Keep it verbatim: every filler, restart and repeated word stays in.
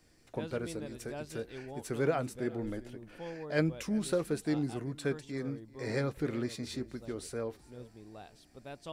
comparison. It's a, it's, a, it's a very unstable metric. And true self-esteem is rooted in a healthy relationship with yourself.